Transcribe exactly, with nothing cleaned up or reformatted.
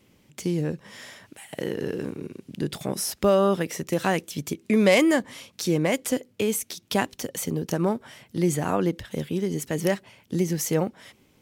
Euh, euh, de transport, et cetera, activités humaines qui émettent. Et ce qui capte, c'est notamment les arbres, les prairies, les espaces verts, les océans.